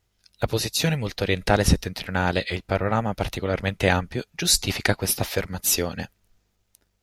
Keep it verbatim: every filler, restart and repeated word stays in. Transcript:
La posizione molto orientale settentrionale e il panorama particolarmente ampio giustifica questa affermazione.